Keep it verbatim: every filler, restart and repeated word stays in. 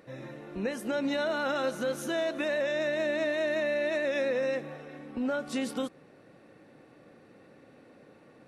Не знам ја за себе на чисто